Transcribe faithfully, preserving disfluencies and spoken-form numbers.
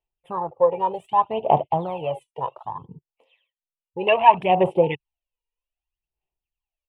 for reporting on this topic at L Aist dot com. We know how devastated